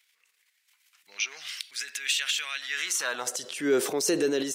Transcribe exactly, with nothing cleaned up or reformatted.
Bonjour. Vous êtes chercheur à l'I R I S et à l'Institut français d'analyse